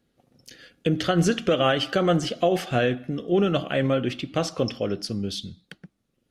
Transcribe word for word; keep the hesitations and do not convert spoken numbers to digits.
Im Transitbereich kann man sich aufhalten, ohne noch einmal durch die Passkontrolle zu müssen.